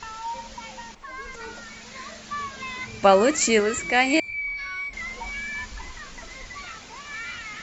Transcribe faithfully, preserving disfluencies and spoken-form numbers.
получилось конечно